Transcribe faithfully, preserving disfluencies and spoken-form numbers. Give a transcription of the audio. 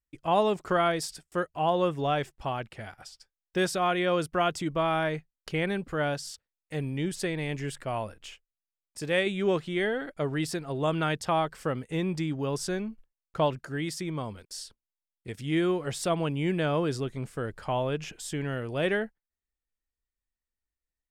the All of Christ for All of Life podcast. This audio is brought to you by Canon Press and New Saint Andrews College. Today you will hear a recent alumni talk from N D Wilson called Greasy Moments. If you or someone you know is looking for a college sooner or later,